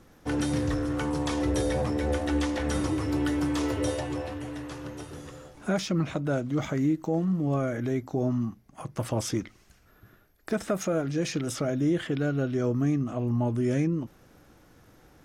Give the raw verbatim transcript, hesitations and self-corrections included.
هاشم الحداد يحييكم وإليكم التفاصيل. كثف الجيش الإسرائيلي خلال اليومين الماضيين